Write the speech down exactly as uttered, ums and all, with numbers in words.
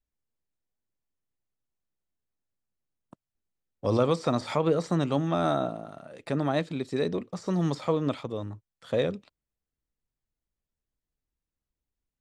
والله بص، انا اصحابي اصلا اللي هم كانوا معايا في الابتدائي دول اصلا هم اصحابي من الحضانه، تخيل.